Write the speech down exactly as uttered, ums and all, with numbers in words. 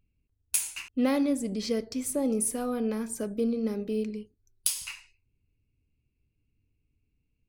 Nane zidisha tisa ni sawa na sabini na mbili.